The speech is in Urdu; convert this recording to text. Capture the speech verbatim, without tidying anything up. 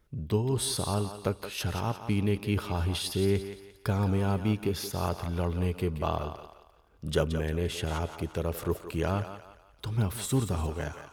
دو سال تک شراب پینے کی خواہش سے کامیابی کے ساتھ لڑنے کے بعد جب میں نے شراب کی طرف رخ کیا تو میں افسردہ ہو گیا۔